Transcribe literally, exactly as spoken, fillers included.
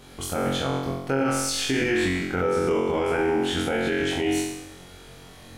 Ustawić auto. Teraz świeci kilka razy dookoła, zanim się znajdzie jakieś miejsce.